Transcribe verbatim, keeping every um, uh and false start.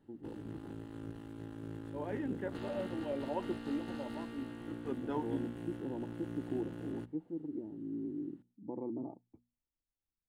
هو ايا كان بقى هو العواقب كلها مع بعض إن خسر الدوري. مفيش، هو ما خسرش كورة، هو خسر يعني بره الملعب.